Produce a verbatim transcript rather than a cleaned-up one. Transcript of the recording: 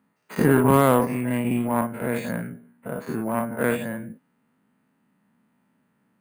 Two worlds, you may be one person, but through one person.